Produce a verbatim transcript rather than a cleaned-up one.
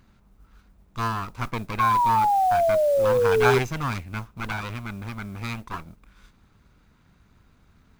ก็ถ้าเป็นไปได้ก็อาจจะลองหาไดซะหน่อยเนาะมาไดให้มันให้มันแห้งก่อน